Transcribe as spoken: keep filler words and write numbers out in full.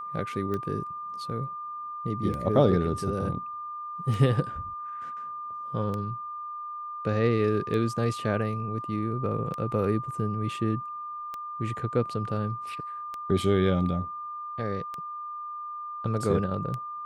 actually worth it. So maybe yeah, you I'll probably get it at some that. point. Yeah. Um, but hey, it, it was nice chatting with you about about Ableton. We should we should cook up sometime. For sure, yeah, I'm down. All right, I'm gonna go now though.